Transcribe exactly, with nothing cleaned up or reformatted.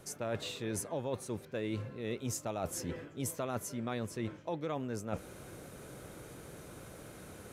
stać z owoców tej instalacji, instalacji mającej ogromny znaczenie.